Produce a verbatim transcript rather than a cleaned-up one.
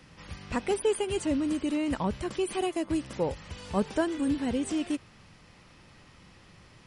바깥 세상의 젊은이들은 어떻게 살아가고 있고 어떤 문화를 즐기고